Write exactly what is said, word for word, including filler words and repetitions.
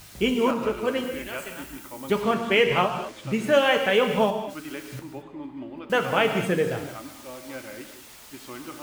In und Jokonin, Jokon Pedha, diese Tayom Ho, über die letzten Wochen und Monate dabei diese Anfragen erreicht. Wir sollen doch